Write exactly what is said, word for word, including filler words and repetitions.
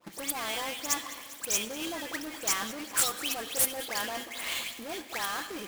അപ്പൊ ഞായറാഴ്ച ചെന്നൈയിൽ നടക്കുന്ന ചാമ്പ്യൻസ് ട്രോഫി മത്സരങ്ങൾ കാണാൻ ഞാൻ കാത്തിരിക്കും.